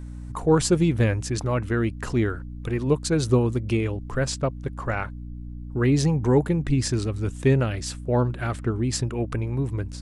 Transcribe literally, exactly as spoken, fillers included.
Course of events is not very clear, but it looks as though the gale pressed up the crack, raising broken pieces of the thin ice formed after recent opening movements.